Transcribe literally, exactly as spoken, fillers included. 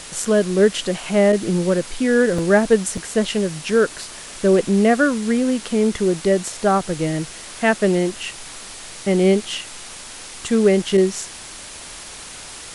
The sled lurched ahead in what appeared a rapid succession of jerks, though it never really came to a dead stop again. Half an inch, an inch, two inches.